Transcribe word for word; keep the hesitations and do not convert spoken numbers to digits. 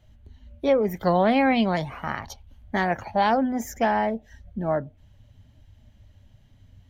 It was glaringly hot, not a cloud in the sky, nor